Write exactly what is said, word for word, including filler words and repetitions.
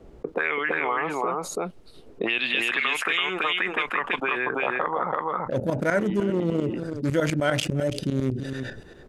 Até hoje, Até hoje lança. lança. E ele disse ele que não, disse tem, que não tem tempo para poder, poder acabar. acabar. É o contrário do, do George Martin, né? Que